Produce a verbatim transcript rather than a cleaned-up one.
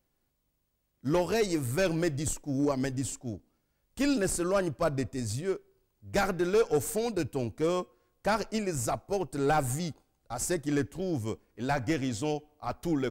l'oreille vers mes discours ou à mes discours, qu'ils ne s'éloignent pas de tes yeux, garde-les au fond de ton cœur, car ils apportent la vie à ceux qui les trouvent et la guérison à tous les